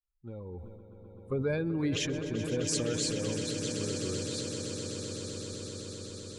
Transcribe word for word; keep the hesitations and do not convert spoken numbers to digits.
No, for then we should confess ourselves as murderers.